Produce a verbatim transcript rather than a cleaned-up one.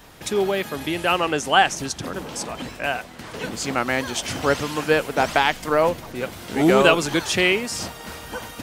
Two away from being down on his last, his tournament stock like that. You see my man just trip him a bit with that back throw. Yep. Ooh, go. That was a good chase.